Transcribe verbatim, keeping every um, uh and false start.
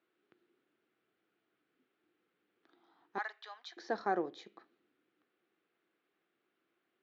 артемчик сахарочек